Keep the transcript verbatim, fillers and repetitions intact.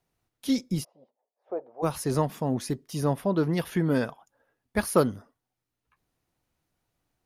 Qui ici souhaite voir ses enfants ou ses petits-enfants devenir fumeurs? Personne.